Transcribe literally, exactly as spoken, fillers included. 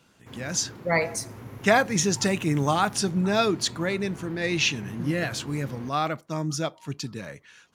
I guess. Right. Kathy says, taking lots of notes, great information. And yes, we have a lot of thumbs up for today.